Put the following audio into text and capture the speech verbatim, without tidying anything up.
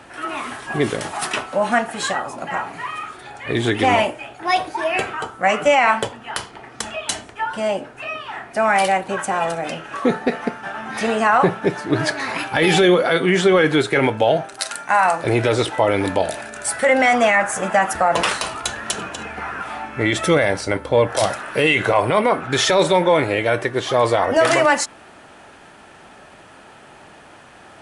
Yeah. You can do it. We'll hunt for shells, no problem. I usually give okay. them right here? Right there. Okay. Don't worry, I got a paper towel already. Do you need help? I usually, I usually what I do is get him a bowl. Oh. And he does his part in the bowl. Just put him in there. It's, that's garbage. You use two hands and then pull it apart. There you go. No, no, the shells don't go in here. You gotta take the shells out. Okay? Nobody wants.